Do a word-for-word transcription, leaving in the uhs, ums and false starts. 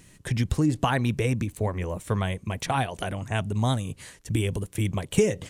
could you please buy me baby formula for my, my child? I don't have the money to be able to feed my kid.